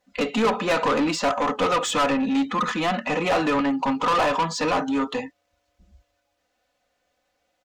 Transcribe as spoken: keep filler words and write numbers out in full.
Etiopiako Eliza Ortodoxoaren liturgian herrialde honen kontrola egon zela diote.